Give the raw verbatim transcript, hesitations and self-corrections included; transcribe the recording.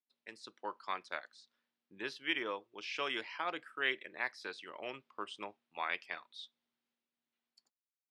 and support contacts. This video will show you how to create and access your own personal My Accounts.